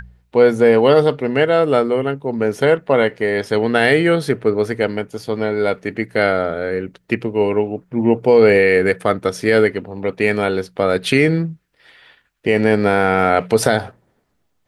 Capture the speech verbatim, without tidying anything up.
Pues de buenas a primeras las logran convencer para que se una a ellos y pues básicamente son el- la típica, el típico gru- grupo de, de fantasía de que por ejemplo tienen al espadachín, tienen a, pues a,